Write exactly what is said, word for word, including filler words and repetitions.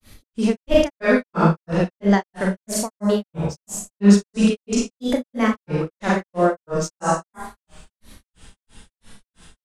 He had picked up every crumb that had been left from his former meals, and was beginning to eat the napkin which covered Lord Rose's supper.